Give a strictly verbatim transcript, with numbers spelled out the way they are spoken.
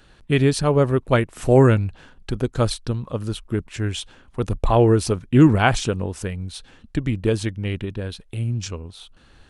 It is, however, quite foreign to the custom of the Scriptures for the powers of irrational things to be designated as angels.